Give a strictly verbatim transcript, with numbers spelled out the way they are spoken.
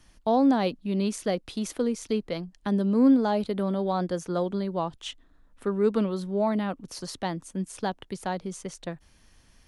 All night Eunice lay peacefully sleeping, and the moon lighted Onawanda's lonely watch, for Reuben was worn out with suspense and slept beside his sister.